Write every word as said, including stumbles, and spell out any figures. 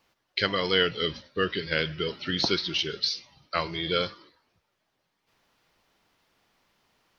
Kemal Laird of Birkenhead built three sister ships, "Almeida",